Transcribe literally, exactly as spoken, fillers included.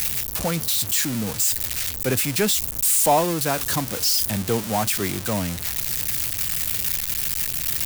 points true north. But if you just follow that compass and don't watch where you're going,